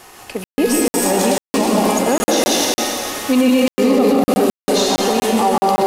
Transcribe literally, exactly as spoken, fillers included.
We need to